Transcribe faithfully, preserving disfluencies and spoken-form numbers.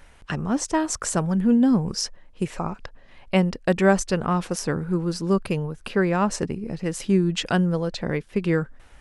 "I must ask someone who knows," he thought, and addressed an officer who was looking with curiosity at his huge, unmilitary figure.